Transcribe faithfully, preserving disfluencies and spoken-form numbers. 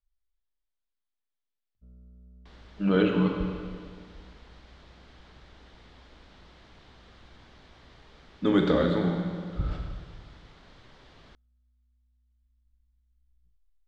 Ouais, je vois. Non, mais t'as raison, hein.